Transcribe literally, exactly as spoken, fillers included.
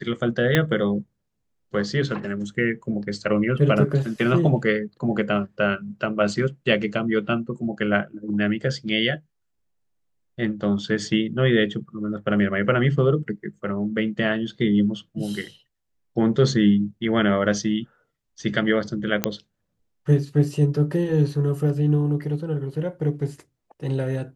sentir la falta de ella, pero pues sí, o sea, tenemos que como que estar unidos Pero para no toca, sentirnos como sí. que, como que tan, tan, tan vacíos, ya que cambió tanto como que la, la dinámica sin ella. Entonces sí, no, y de hecho, por lo menos para mi hermano y para mí fue duro porque fueron veinte años que vivimos como que juntos y, y bueno, ahora sí, sí cambió bastante la cosa. Pues, pues siento que es una frase y no, no quiero sonar grosera, pero pues en la vida